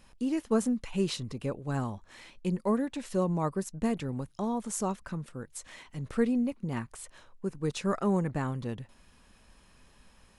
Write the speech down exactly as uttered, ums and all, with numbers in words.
Edith was impatient to get well, in order to fill Margaret's bedroom with all the soft comforts and pretty knickknacks with which her own abounded.